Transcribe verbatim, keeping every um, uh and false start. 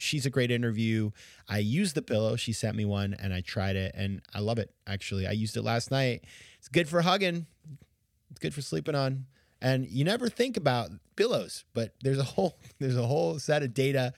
she's a great interview. I used the pillow. She sent me one and I tried it and I love it. Actually, I used it last night. It's good for hugging. It's good for sleeping on. And you never think about pillows, but there's a whole there's a whole set of data